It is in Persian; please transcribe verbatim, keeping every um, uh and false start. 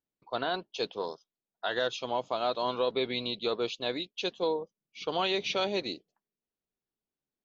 کنند چطور؟ اگر شما فقط آن را ببینید یا بشنوید چطور؟ شما یک شاهدید.